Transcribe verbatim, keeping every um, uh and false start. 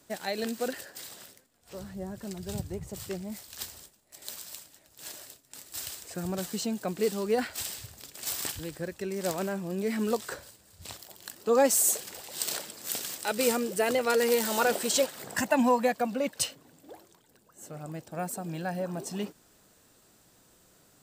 Island पर। तो यहाँ का नज़ारा देख सकते हैं। तो हमारा फिशिंग कंप्लीट हो गया, अभी घर के लिए रवाना होंगे हम लोग। तो गाइस अभी हम जाने वाले हैं, हमारा फिशिंग ख़त्म हो गया कंप्लीट। सो हमें थोड़ा सा मिला है मछली।